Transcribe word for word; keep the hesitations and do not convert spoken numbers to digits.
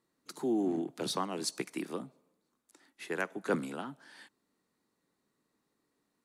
cu persoana respectivă și era cu Camila